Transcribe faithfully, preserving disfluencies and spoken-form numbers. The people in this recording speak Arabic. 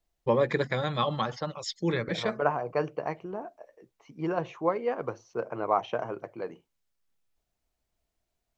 وبقى كده كمان معاهم مع لسان عصفور يا انا باشا. امبارح اكلت اكله تقيله شويه، بس انا بعشقها الاكله دي.